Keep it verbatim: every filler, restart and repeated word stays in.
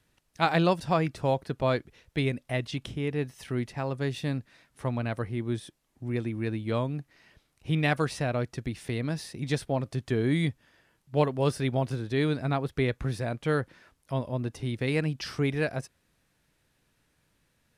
I loved how he talked about being educated through television from whenever he was really, really young. He never set out to be famous. He just wanted to do what it was that he wanted to do, and, and that was be a presenter on, on the T V, and he treated it as